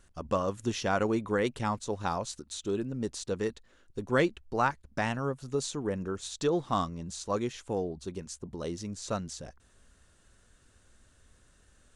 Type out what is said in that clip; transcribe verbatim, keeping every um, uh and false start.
Above the shadowy gray council house that stood in the midst of it, the great black banner of the surrender still hung in sluggish folds against the blazing sunset.